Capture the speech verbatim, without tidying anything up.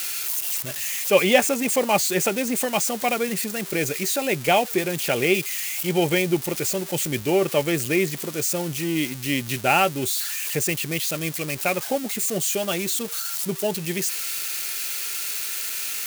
Né? Então, e essas informações, essa desinformação para benefício da empresa, isso é legal perante a lei, envolvendo proteção do consumidor, talvez leis de proteção de, de, de dados, recentemente também implementada. Como que funciona isso do ponto de vista